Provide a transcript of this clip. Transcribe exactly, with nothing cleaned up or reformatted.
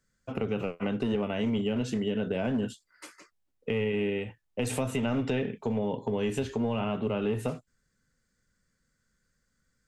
pero que realmente llevan ahí millones y millones de años. Eh, es fascinante, como, como dices, como la naturaleza